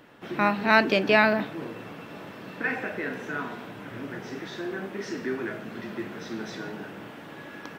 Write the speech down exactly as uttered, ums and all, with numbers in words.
好，然后点第二个。Presta atenção. Caramba, dizer que a senhora não percebeu o olhar que o podia ter pra cima da senhora.